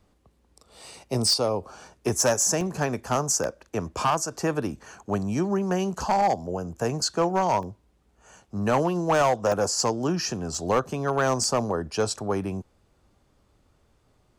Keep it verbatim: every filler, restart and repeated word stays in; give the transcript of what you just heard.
And so it's that same kind of concept. In positivity, when you remain calm when things go wrong, knowing well that a solution is lurking around somewhere just waiting.